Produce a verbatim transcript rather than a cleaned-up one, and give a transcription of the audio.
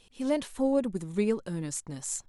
He leant forward with real earnestness.